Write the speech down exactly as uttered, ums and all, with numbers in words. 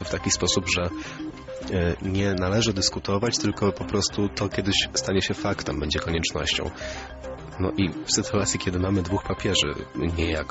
w taki sposób, że nie należy dyskutować, tylko po prostu to kiedyś stanie się faktem, będzie koniecznością. No i w sytuacji, kiedy mamy dwóch papieży, niejako